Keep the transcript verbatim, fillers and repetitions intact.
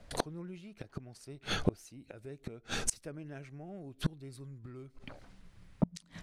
chronologique a commencé aussi avec euh, cet aménagement autour des zones bleues.